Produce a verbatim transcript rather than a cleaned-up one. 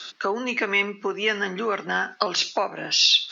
que únicament podien enlluernar els pobres.